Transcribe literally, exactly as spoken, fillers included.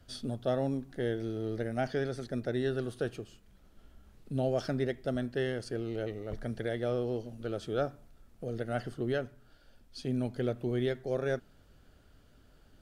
Notaron que el drenaje de las alcantarillas de los techos no bajan directamente hacia el, el alcantarillado de la ciudad o el drenaje fluvial, sino que la tubería corre a